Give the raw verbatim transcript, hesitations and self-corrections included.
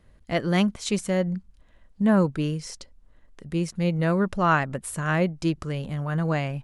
At length she said, "No, beast." The beast made no reply, but sighed deeply and went away.